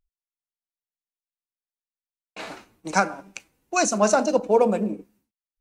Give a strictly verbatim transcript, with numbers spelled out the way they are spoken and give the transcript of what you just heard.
你看，为什么像这个婆罗门女，